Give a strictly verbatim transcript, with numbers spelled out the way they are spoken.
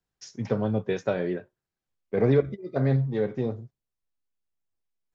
y tomándote esta bebida. Pero divertido también, divertido.